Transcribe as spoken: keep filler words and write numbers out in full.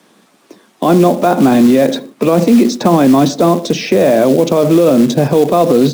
I'm not Batman yet, but I think it's time I start to share what I've learned to help others